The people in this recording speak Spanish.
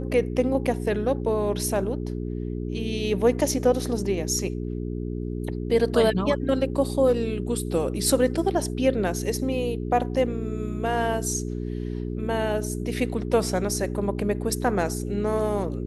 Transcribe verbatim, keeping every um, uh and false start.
que tengo que hacerlo por salud y voy casi todos los días, sí. Pero todavía Bueno, no le cojo el gusto y sobre todo las piernas es mi parte más más dificultosa, no sé, como que me cuesta más. No,